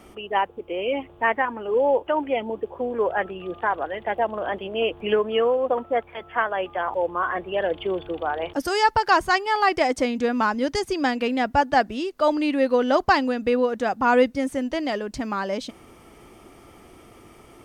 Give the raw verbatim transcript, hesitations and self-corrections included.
ပြီးသားဖြစ်တယ်ဒါကြောင့်မလို့တုံ့ပြန်မှုတစ်ခုလို့အန်တီယူဆပါတယ်ဒါကြောင့်မလို့အန်တီနေ့ဒီလိုမျိုးသုံးဖြတ်ချက်ချလိုက်တာဟိုမှာအန်တီကတော့ကြိုးဆိုပါတယ်အစိုးရဘက်ကဆိုင်းငံ့လိုက်တဲ့အချိန်အတွင်းမှာမြို့သစ်စီမံကိန်းနဲ့ပတ်သက်ပြီးကုမ္ပဏီတွေကိုလုပ်ပိုင်ခွင့်ပေးဖို့အတွက်ဘာတွေပြင်ဆင်သင့်တယ်လို့ထင်ပါလဲရှင်